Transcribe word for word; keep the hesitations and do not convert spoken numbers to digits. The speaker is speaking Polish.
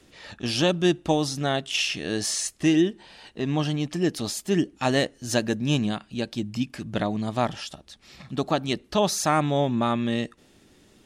żeby poznać styl, może nie tyle co styl, ale zagadnienia, jakie Dick brał na warsztat. Dokładnie to samo mamy